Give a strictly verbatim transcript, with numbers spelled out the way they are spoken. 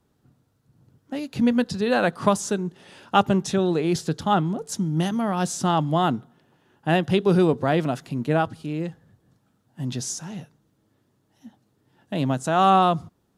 Make a commitment to do that across and up until the Easter time. Let's memorize Psalm one. And then people who are brave enough can get up here and just say it. Yeah. And you might say, oh,